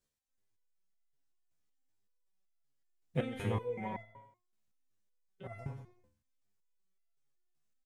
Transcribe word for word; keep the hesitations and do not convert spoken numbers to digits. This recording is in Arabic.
في العموم. آه. أها.